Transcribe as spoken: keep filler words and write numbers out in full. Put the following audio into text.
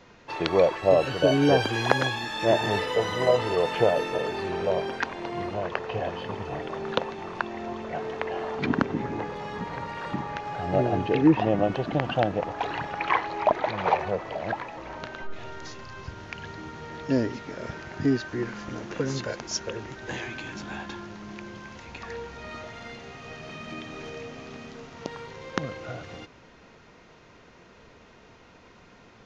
He worked hard for that. Lovely, lovely. That was a lovely track. That was a lot. You like catch, look at that. And that, I'm, just, yeah, I'm just going to try and get the, get the hook out. There you go. He's beautiful. Now put him back slowly. There he goes, lad. There you go. What that?